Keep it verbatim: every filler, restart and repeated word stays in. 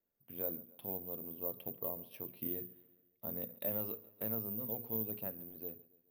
Güzel tohumlarımız var. Toprağımız çok iyi. Hani en az en azından o konuda kendimize